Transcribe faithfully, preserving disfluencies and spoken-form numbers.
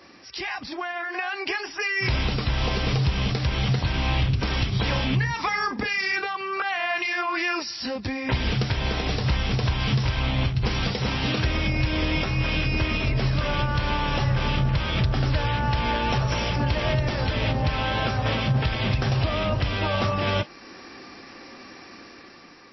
Caps where none can see. You'll never be the man you used to be.